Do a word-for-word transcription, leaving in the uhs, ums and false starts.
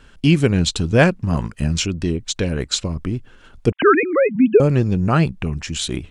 "Even as to that, Mum," answered the ecstatic Sloppy, "the might be done in the night, don't you see?"